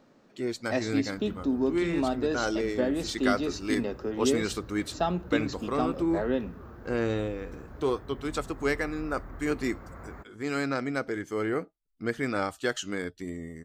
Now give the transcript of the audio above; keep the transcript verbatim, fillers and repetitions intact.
Και στην αρχή δεν έκανε τίποτα το Twitch, μετά λέει φυσικά το λέει ο συνήθως στο Twitch παίρνει τον χρόνο του. Ε, το, το Twitch αυτό που έκανε είναι να πει ότι δίνω ένα μήνα περιθώριο μέχρι να φτιάξουμε τη,